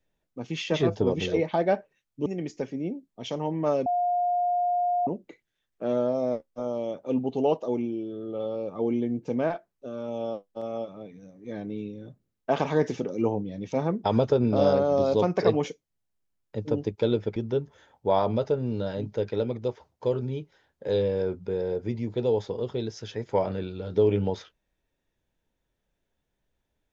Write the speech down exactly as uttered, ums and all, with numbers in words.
مفيش مفيش شغف، انتباه مفيش اي بالظبط. حاجه. دول اللي مستفيدين عشان هم بنوك. آه، آه، البطولات او ال- او الانتماء، آه، آه، يعني اخر حاجه تفرق لهم، يعني فاهم. عامة آه، آه، فانت بالظبط. كمش انت م- بتتكلم في جدا. وعامة م- انت كلامك ده فكرني آه، بفيديو كده وثائقي لسه شايفه عن الدوري المصري.